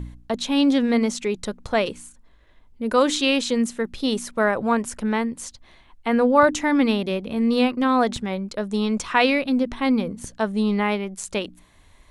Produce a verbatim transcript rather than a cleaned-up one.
a change of ministry took place. Negotiations for peace were at once commenced, and the war terminated in the acknowledgement of the entire independence of the United States.